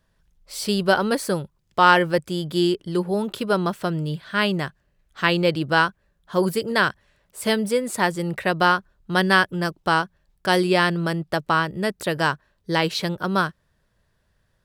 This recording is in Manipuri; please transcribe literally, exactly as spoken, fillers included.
ꯁꯤꯕ ꯑꯃꯁꯨꯡ ꯄꯥꯔꯕꯇꯤꯒꯤ ꯂꯨꯍꯣꯡꯈꯤꯕ ꯃꯐꯝꯅꯤ ꯍꯥꯏꯅ ꯍꯥꯏꯅꯔꯤꯕ ꯍꯧꯖꯤꯛꯅ ꯁꯦꯝꯖꯤꯟ ꯁꯥꯖꯤꯟꯈ꯭ꯔꯕ ꯃꯅꯥꯛ ꯅꯛꯄ ꯀꯜꯌꯥꯟ ꯃꯟꯇꯄꯥ ꯅꯠꯇ꯭ꯔꯒ ꯂꯥꯏꯁꯪ ꯑꯃ